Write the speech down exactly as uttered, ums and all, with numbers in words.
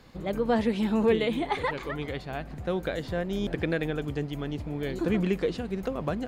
Lagu baru yang boleh. Nak komen Kak Aisyah. Kita tahu Kak Aisyah ni terkenal dengan lagu Janji Manismu kan. Tapi bila Kak Aisyah kita tahu banyak